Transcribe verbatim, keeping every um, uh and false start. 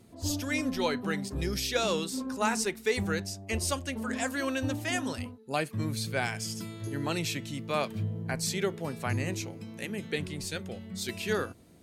StreamJoy brings new shows, classic favorites, and something for everyone in the family. Life moves fast. Your money should keep up. At Cedar Point Financial, they make banking simple, secure,